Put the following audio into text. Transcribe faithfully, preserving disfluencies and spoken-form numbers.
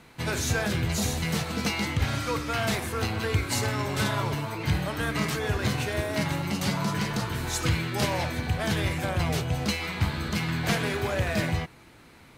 Percent. Goodbye from me till now. I never really care. Sleepwalk anyhow, anywhere.